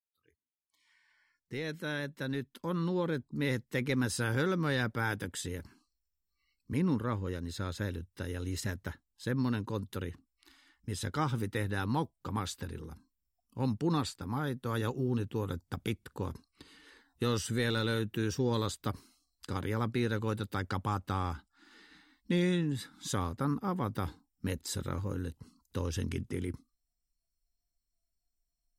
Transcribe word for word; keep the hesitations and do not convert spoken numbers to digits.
Tietää, että nyt on nuoret miehet tekemässä hölmöjä päätöksiä. Minun rahojani saa säilyttää ja lisätä semmoinen konttori, missä kahvi tehdään mokkamasterilla. On punasta maitoa ja uunituoretta pitkoa. Jos vielä löytyy suolasta, karjalapiirakoita tai pataa, niin saatan avata metsärahoille toisenkin tili.